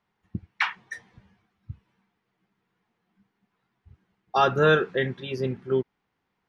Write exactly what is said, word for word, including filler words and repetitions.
Other entries include